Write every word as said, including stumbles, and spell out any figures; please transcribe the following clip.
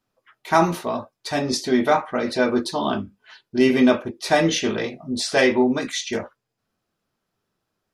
Camphor tends to evaporate over time, leaving a potentially unstable mixture.